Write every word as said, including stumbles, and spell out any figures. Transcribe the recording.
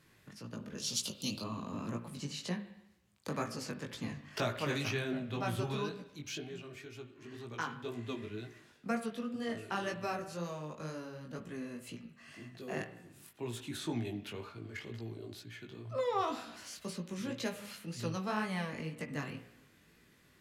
Bardzo dobry. Z ostatniego roku widzieliście? To bardzo serdecznie Tak, polecam. Ja widziałem Dom bardzo zły trudny. I przymierzam się, żeby, żeby zobaczyć A. Dom dobry. Bardzo trudny, ale bardzo e, dobry film. Do e, polskich sumień trochę, myślę, odwołujących się do... No, sposobu życia, funkcjonowania i tak dalej.